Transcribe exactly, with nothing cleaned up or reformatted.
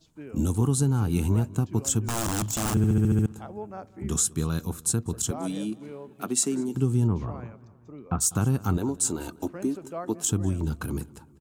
Novorozená jehňata potřebují dospělé ovce potřebují, aby se jim někdo věnoval. A staré a nemocné opět potřebují nakrmit.